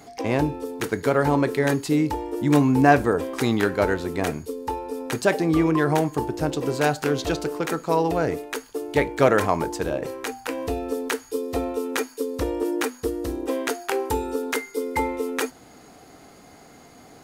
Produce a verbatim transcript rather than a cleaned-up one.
And with the Gutter Helmet Guarantee, you will never clean your gutters again. Protecting you and your home from potential disasters just a click or call away. Get Gutter Helmet today.